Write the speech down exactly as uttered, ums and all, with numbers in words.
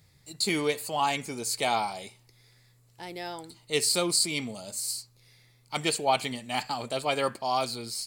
to it flying through the sky. I know. It's so seamless. I'm just watching it now. That's why there are pauses.